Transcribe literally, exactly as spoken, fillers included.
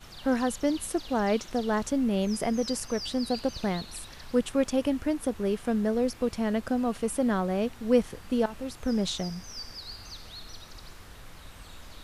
Her husband supplied the Latin names and the descriptions of the plants, which were taken principally from Miller's Botanicum Officinale, with the author's permission.